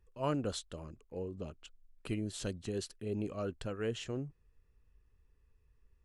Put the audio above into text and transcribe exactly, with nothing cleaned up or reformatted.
understand all that. Can you suggest any alteration?